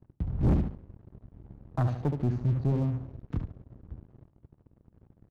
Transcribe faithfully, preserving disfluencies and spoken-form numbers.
А что ты слетела?